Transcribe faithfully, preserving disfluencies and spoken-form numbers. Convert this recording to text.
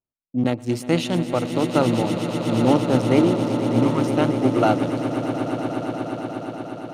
N'existeixen per tot el món i moltes d'elles no estan poblades.